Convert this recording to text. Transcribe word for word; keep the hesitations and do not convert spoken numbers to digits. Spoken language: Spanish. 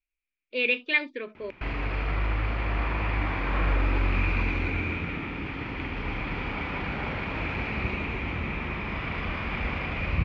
Eres claustrofóbico.